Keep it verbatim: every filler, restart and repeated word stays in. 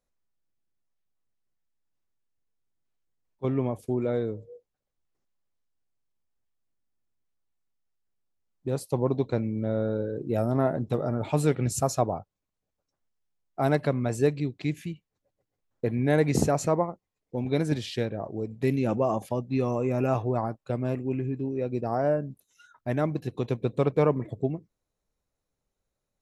كله مقفول، ايوه. يا اسطى برضه كان آه، يعني انا انت انا الحظر كان الساعه سبعة. انا كان مزاجي وكيفي ان انا اجي الساعه سبعة واقوم جاي نازل الشارع والدنيا بقى فاضيه، يا لهوي على الجمال والهدوء يا جدعان. اي نعم، بت... كنت بتضطر تهرب من الحكومه.